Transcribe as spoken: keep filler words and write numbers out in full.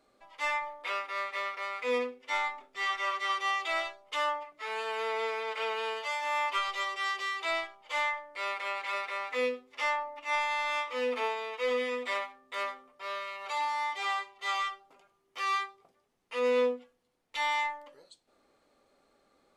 Rest.